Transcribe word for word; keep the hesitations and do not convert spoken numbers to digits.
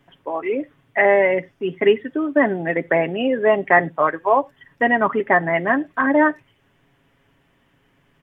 της πόλης. Ε, στη χρήση του δεν ρυπαίνει, δεν κάνει θόρυβο, δεν ενοχλεί κανέναν. Άρα